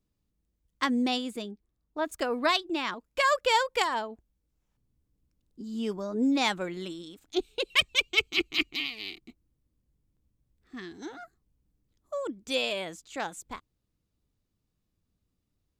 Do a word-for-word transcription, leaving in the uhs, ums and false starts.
Amazing. Let's go right now. Go, go, go. You will never leave. Huh? Who dares trespass?